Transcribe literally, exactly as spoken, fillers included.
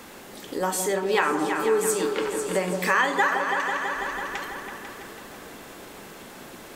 La serviamo così ben calda.